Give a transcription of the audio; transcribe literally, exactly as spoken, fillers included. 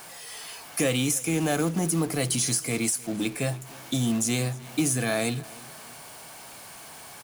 Корейская Народно-Демократическая Республика, Индия, Израиль.